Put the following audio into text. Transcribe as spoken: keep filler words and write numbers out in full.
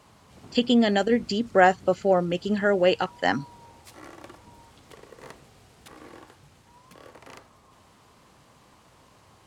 taking another deep breath before making her way up them.